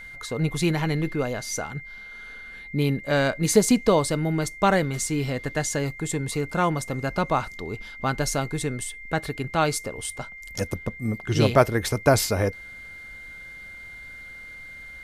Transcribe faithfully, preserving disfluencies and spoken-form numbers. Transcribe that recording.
niin kuin siinä hänen nykyajassaan, niin, ö, niin se sitoo sen mun mielestä paremmin siihen, että tässä ei ole kysymys siitä traumasta, mitä tapahtui, vaan tässä on kysymys Patrickin taistelusta. Että kyse on niin. Patrickista tässä hetkessä.